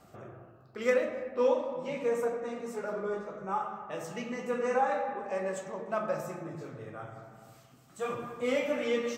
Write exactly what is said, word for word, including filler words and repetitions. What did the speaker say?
Clear है? तो ये कह सकते हैं कि सी डब्ल्यू एच अपना एसिडिक नेचर दे रहा है और एन एच टू अपना बेसिक नेचर दे रहा है। चलो एक रिएक्शन